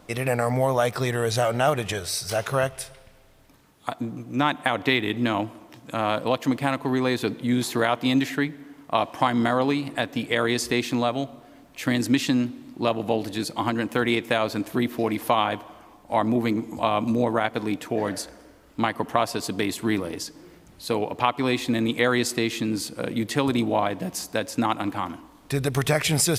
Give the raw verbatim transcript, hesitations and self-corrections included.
and are more likely to result in outages. Is that correct? Uh, not outdated, no. Uh, electromechanical relays are used throughout the industry, uh, primarily at the area station level. Transmission level voltages, one hundred thirty-eight thousand three hundred forty-five, are moving uh, more rapidly towards microprocessor-based relays. So a population in the area stations, uh, utility-wide, that's, that's not uncommon. Did the protection system